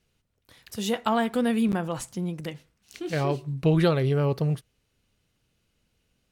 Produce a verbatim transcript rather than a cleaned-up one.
Což je ale jako nevíme vlastně nikdy. Jo, bohužel nevíme o tom.